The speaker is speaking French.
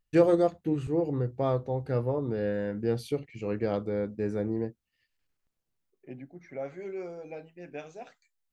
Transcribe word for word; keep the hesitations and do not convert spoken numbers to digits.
Je regarde toujours, mais pas autant qu'avant, mais bien sûr que je regarde euh, des animés. Et du coup, tu l'as vu le- l'animé Berserk?